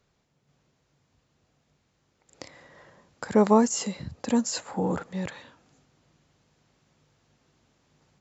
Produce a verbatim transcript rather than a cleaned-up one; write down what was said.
кровати трансформеры